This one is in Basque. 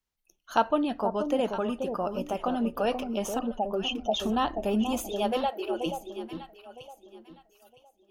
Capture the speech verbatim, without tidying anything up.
Japoniako botere politiko eta ekonomikoek ezarritako isiltasuna gaindiezina dela dirudi.